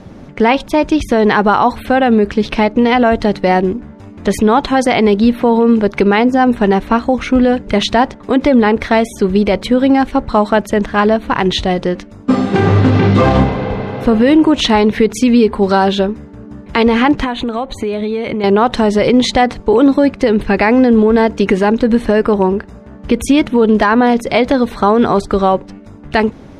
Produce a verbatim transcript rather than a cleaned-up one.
Gleichzeitig sollen aber auch Fördermöglichkeiten erläutert werden. Das Nordhäuser Energieforum wird gemeinsam von der Fachhochschule, der Stadt und dem Landkreis sowie der Thüringer Verbraucherzentrale veranstaltet. Verwöhngutschein für Zivilcourage. Eine Handtaschenraubserie in der Nordhäuser Innenstadt beunruhigte im vergangenen Monat die gesamte Bevölkerung. Gezielt wurden damals ältere Frauen ausgeraubt. Dank